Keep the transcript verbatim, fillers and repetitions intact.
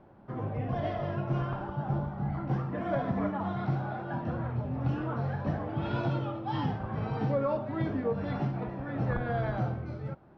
Well, all three of you, I think.